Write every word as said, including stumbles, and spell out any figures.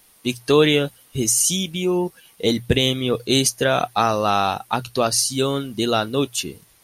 Victoria recibió el premio extra a la actuación de la noche.